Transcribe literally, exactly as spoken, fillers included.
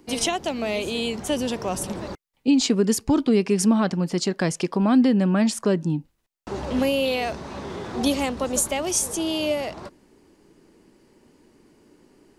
дівчатами, і це дуже класно. Інші види спорту, у яких змагатимуться черкаські команди, не менш складні. Ми бігаємо по місцевості,